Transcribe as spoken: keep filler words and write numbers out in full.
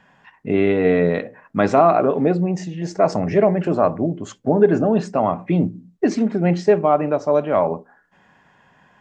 É, mas há o mesmo índice de distração. Geralmente os adultos, quando eles não estão afim, eles simplesmente se evadem da sala de aula.